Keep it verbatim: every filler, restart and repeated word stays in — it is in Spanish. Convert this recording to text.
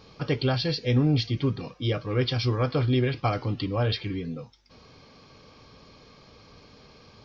Imparte clases en un instituto y aprovecha sus ratos libres para continuar escribiendo.